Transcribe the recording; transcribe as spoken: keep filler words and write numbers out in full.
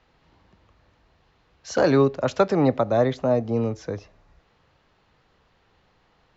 салют а что ты мне подаришь на одиннадцать